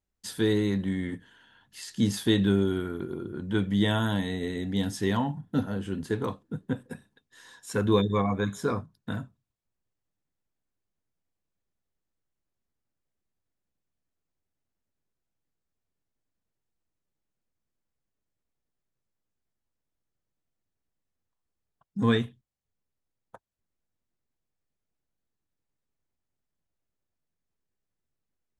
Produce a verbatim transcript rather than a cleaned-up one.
se fait du, ce qui se fait de, de bien et bienséant, je ne sais pas. Ça doit avoir avec ça, hein. Oui,